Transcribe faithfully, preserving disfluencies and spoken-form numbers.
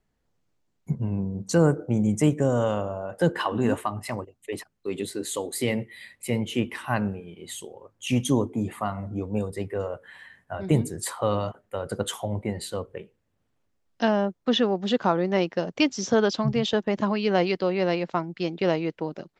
嗯，这你你这个这个考虑的方向，我觉得非常对。就是首先先去看你所居住的地方有没有这个呃电嗯哼。子车的这个充电设备。呃，不是，我不是考虑那一个电子车的充电设备，它会越来越多，越来越方便，越来越多的。